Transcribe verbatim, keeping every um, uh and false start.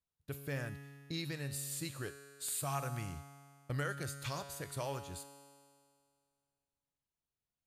defend, even in secret, sodomy. America's top sexologists